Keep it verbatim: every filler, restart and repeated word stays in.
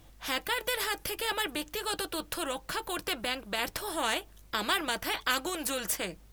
হ্যাকারদের হাত থেকে আমার ব্যক্তিগত তথ্য রক্ষা করতে ব্যাংক ব্যর্থ হয় আমার মাথায় আগুন জ্বলছে।